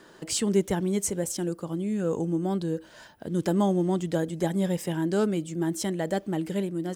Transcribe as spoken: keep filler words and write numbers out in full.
Action déterminée de Sébastien Lecornu euh, au moment de, notamment au moment du, du dernier référendum et du maintien de la date malgré les menaces